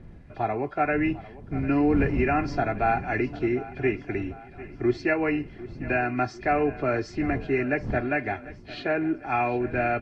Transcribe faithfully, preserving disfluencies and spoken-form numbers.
لپاره وکاروي نو له ایران سره به اړیکې پرې کړي. روسیه وایي د مسکو په سیمه کې لږ تر لږه شل او د